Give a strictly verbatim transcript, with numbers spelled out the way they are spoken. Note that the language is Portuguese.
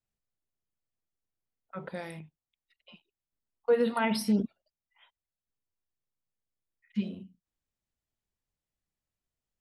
Ok. Coisas mais simples, sim.